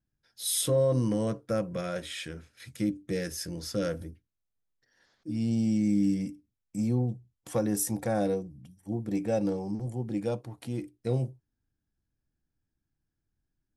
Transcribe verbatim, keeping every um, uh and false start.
Só nota baixa. Fiquei péssimo, sabe? E, e eu falei assim, cara, vou brigar não, não vou brigar porque é um